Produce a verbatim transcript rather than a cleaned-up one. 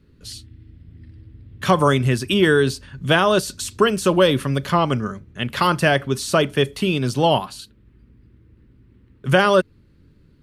Covering his ears, Valis sprints away from the common room, and contact with Site fifteen is lost. Valis